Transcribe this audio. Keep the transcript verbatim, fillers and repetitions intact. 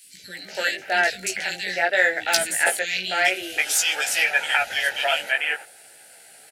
important that we come together um, as a society. We're seeing this happening across many